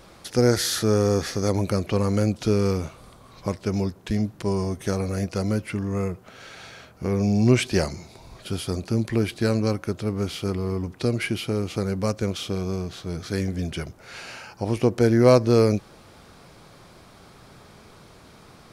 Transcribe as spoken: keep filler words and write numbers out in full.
Stres, stăteam în cantonament foarte mult timp, chiar înaintea meciurilor. Nu știam ce se întâmplă, știam doar că trebuie să luptăm și să, să ne batem, să, să, să învingem. A fost o perioadă